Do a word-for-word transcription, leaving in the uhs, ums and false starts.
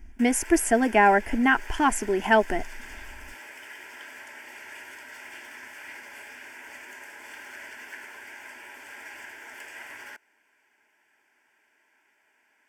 Miss Priscilla Gower could not possibly help it.